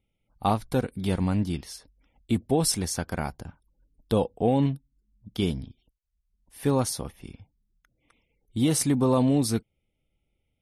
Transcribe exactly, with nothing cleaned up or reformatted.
автор Герман Дильс, и после Сократа, то он гений в философии. Если была музыка